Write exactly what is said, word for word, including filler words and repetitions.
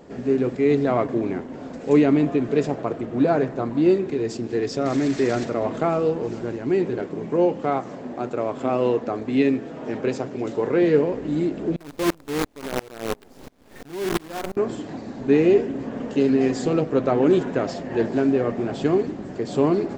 de lo que es la vacuna. Obviamente empresas particulares también que desinteresadamente han trabajado honorariamente, la Cruz Roja, ha trabajado también empresas como el Correo y un montón de colaboradores. No olvidarnos de quienes son los protagonistas del plan de vacunación, que son